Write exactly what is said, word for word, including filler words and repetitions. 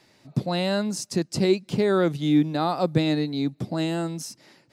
Plans to take care of you, not abandon you. Plans